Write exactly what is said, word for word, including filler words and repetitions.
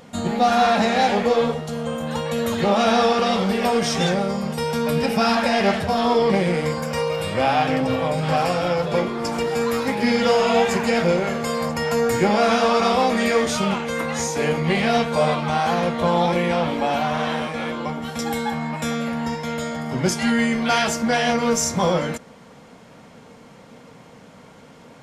If I had a boat, go out on the ocean. If I had a pony, riding on my boat. We could all together go out on the ocean. Set me up on my pony, on my boat. The mystery masked man was smart.